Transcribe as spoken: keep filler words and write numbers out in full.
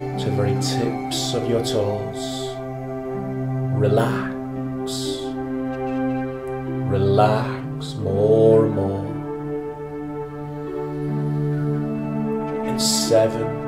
to the very tips of your toes. Relax, relax more and more. In seven,